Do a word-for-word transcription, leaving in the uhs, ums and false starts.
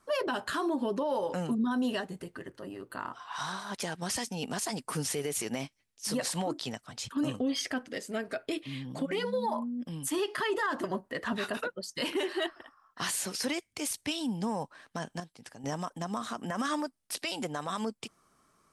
めば噛むほどうん。旨味が出てくるというか、ああ、じゃあまさに、まさに燻製ですよね。そいや、のスモー本キーな感じ。うん。当に美味しかったです。なんか、え、うーこれもん。うん。正解だと思って食べ方として。あ、そう、それってスペインの、まあ、なんていうんですかね、生、生ハム、生ハム、スペインで生ハムって